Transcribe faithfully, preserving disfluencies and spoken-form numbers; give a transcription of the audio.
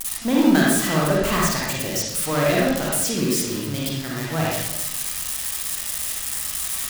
Many months, however, passed after this before I ever thought seriously of making her my wife.